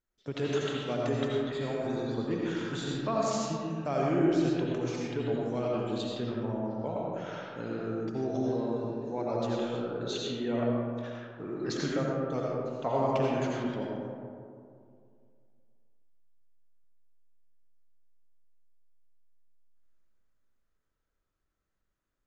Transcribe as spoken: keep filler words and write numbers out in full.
Peut-être qu'il va être différent des autres villes. Je ne sais pas si tu as eu cette opportunité donc, voilà, de visiter le Maroc euh, pour euh, voilà, dire euh, est-ce qu'il y a, euh, est-ce que tu as, remarqué la même chose que toi?